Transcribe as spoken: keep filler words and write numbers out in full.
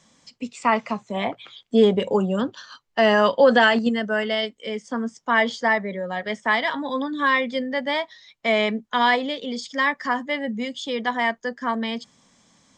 Pixel Cafe diye bir oyun. Ee, o da yine böyle e, sana siparişler veriyorlar vesaire, ama onun haricinde de e, aile ilişkiler, kahve ve büyük şehirde hayatta kalmaya